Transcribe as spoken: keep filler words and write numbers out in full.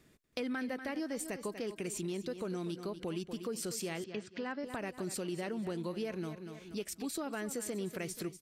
El mandatario destacó que el crecimiento económico, político y social es clave para consolidar un buen gobierno y expuso avances en infraestructura